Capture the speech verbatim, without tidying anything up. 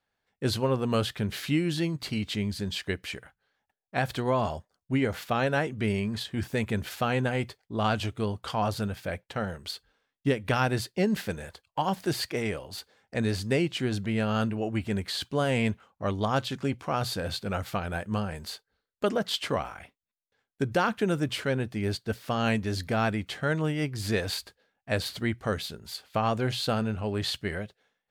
is one of the most confusing teachings in Scripture. After all, we are finite beings who think in finite, logical cause and effect terms. Yet God is infinite, off the scales, and His nature is beyond what we can explain or logically process in our finite minds. But let's try. The doctrine of the Trinity is defined as God eternally exists as three persons, Father, Son, and Holy Spirit,